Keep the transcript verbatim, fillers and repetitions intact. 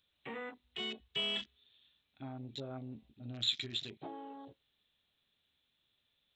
and um, a nice acoustic.